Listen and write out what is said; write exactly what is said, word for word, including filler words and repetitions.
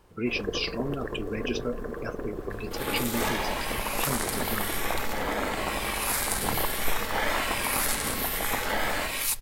vibrations strong enough to register an earthquake from detection mechanisms hundreds of miles away.